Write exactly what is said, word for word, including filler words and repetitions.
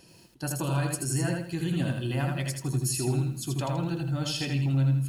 dass bereits sehr geringe Lärmexpositionen zu dauernden Hörschädigungen